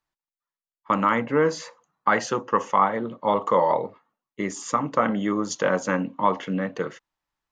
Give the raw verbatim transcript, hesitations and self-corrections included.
Anhydrous isopropyl alcohol is sometimes used as an alternative.